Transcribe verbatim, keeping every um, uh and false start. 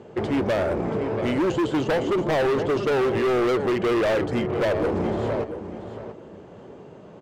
I T man. He uses his awesome powers to solve your everyday I T problems.